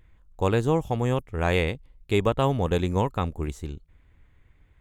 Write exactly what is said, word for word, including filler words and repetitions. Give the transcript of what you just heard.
কলেজৰ সময়ত ৰায়ে কেইবাটাও মডেলিঙৰ কাম কৰিছিল।